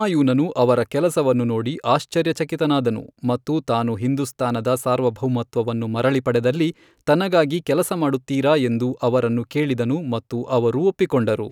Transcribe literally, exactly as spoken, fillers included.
ಹುಮಾಯೂನನು ಅವರ ಕೆಲಸವನ್ನು ನೋಡಿ ಆಶ್ಚರ್ಯಚಕಿತನಾದನು ಮತ್ತು ತಾನು ಹಿಂದುಸ್ತಾನದ ಸಾರ್ವಭೌಮತ್ವವನ್ನು ಮರಳಿ ಪಡೆದಲ್ಲಿ ತನಗಾಗಿ ಕೆಲಸ ಮಾಡುತ್ತೀರಾ ಎಂದು ಅವರನ್ನು ಕೇಳಿದನು ಮತ್ತು ಅವರು ಒಪ್ಪಿಕೊಂಡರು.